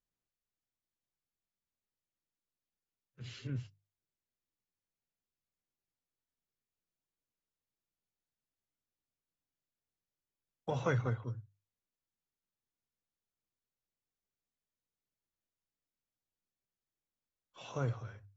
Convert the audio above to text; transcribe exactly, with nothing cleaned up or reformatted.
あ、はいはいはい。はいはい。